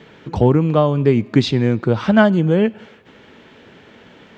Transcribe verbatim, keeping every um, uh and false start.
걸음 가운데 이끄시는 그 하나님을